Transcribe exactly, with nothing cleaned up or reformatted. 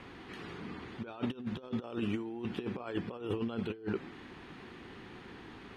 Bihar Janata Dal you ਤੇ ਭਾਜਪਾ ਦੇ ਦੋਨਾਂ ਤਰੇੜ